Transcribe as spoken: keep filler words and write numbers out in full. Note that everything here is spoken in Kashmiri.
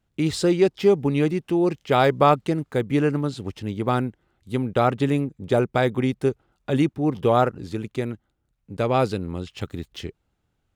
عیسٲئیت چھےٚ بنیٲدی طور چائے باغ کٮ۪ن قٔبیلن منٛز وُچھنہٕ یِوان، یِم دارجلنگ، جلپائی گوڑی تہٕ علی پوٗر دوار ضلعہٕ کٮ۪ن دوازن منٛز چھكرِتھ چھِ ۔